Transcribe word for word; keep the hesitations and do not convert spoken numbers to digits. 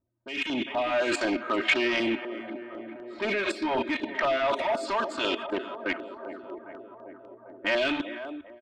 making ties and crocheting. Students will get to try out all sorts of different things. And